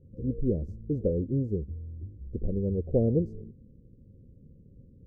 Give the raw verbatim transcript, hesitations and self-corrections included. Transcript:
U P S is very easy. Depending on requirements,